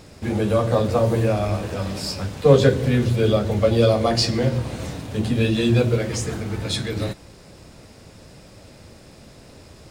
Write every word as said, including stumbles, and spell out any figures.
primer lloc, al Jaume i als actors i actrius de la companyia La Màxima d'aquí de Lleida per aquesta interpretació que ens han